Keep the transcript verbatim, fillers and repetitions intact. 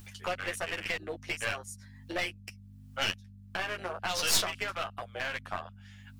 God bless America and no place yeah. else. Like, right. I don't know. I was so speaking shocked. about America,